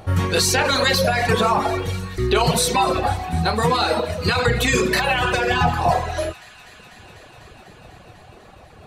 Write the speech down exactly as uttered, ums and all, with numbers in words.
The seven risk factors are: don't smoke, number one. Number two, cut out that alcohol.